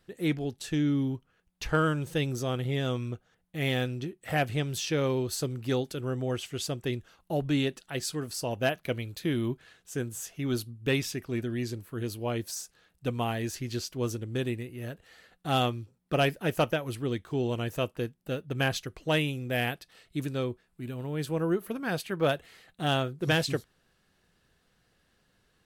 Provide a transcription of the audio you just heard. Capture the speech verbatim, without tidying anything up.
able to turn things on him and have him show some guilt and remorse for something, albeit I sort of saw that coming too, since he was basically the reason for his wife's demise. He just wasn't admitting it yet. Um, but I, I thought that was really cool. And I thought that the, the master playing that, even though we don't always want to root for the master, but uh, the master